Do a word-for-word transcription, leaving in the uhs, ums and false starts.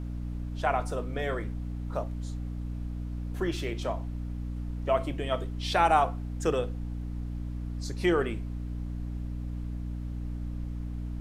Shout out to the married couples. Appreciate y'all. Y'all keep doing y'all thing. Shout out to the security